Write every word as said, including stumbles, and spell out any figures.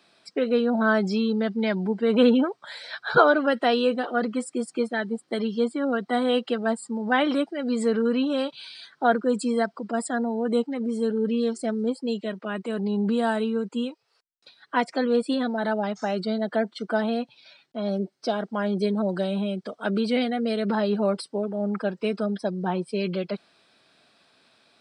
इस पे गई हूँ, हाँ जी मैं अपने अब्बू पे गई हूँ। और बताइएगा और किस किस के साथ इस तरीके से होता है कि बस मोबाइल देखना भी ज़रूरी है और कोई चीज़ आपको पसंद हो वो देखना भी ज़रूरी है, उसे हम मिस नहीं कर पाते और नींद भी आ रही होती है। आजकल वैसे ही हमारा वाईफाई जो है ना कट चुका है, चार पाँच दिन हो गए हैं। तो अभी जो है ना मेरे भाई हॉटस्पॉट ऑन करते तो हम सब भाई से डेटा